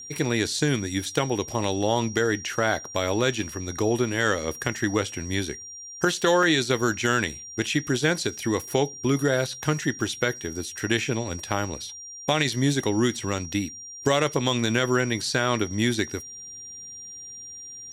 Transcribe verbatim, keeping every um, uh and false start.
mistakenly assume that you've stumbled upon a long-buried track by a legend from the golden era of country western music. Her story is of her journey, but she presents it through a folk bluegrass country perspective that's traditional and timeless. Bonnie's musical roots run deep. Brought up among the never-ending sound of music that